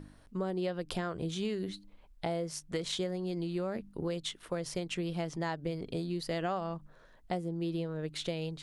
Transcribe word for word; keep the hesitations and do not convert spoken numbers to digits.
money of account is used as the shilling in New York, which for a century has not been in use at all as a medium of exchange.